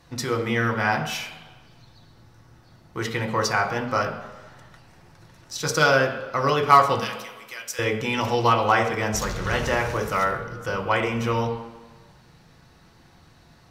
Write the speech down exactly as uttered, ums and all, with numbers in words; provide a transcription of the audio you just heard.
into a mirror match, which can of course happen, but it's just a, a really powerful deck. We get to gain a whole lot of life against like the red deck with our the White Angel.